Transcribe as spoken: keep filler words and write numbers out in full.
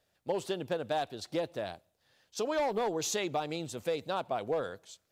Most independent Baptists get that. So we all know we're saved by means of faith, not by works.